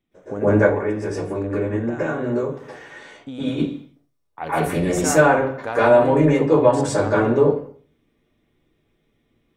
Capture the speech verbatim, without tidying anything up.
cuenta corriente se fue incrementando y al finalizar cada movimiento vamos sacando